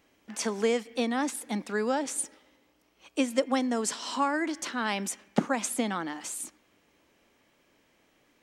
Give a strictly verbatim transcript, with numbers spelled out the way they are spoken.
to live in us and through us is that when those hard times press in on us,